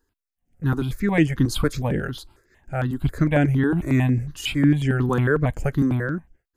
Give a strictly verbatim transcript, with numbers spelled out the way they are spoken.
Now there's a few ways you can switch layers. Uh, you could come down here and choose your layer by clicking there.